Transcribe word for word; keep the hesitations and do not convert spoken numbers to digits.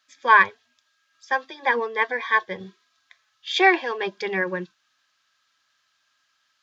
Sly. Something that will never happen. Sure he'll make dinner when